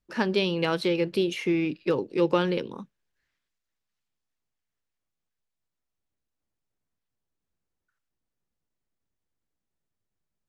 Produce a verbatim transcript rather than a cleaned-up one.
看电影了解一个地区有有关联吗？